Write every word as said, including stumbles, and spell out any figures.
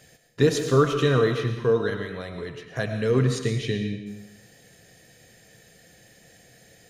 This first-generation programming language had no distinction